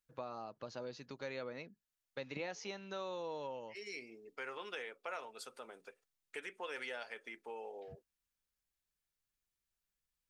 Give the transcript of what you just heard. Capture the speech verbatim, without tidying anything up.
para saber si tú querías venir. Vendría siendo, Y, pero ¿dónde? ¿Para dónde exactamente? ¿Qué tipo de viaje? Tipo,